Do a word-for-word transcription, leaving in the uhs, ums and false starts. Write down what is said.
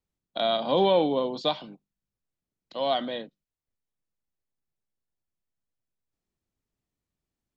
آه هو و- وصاحبه. هو عماد.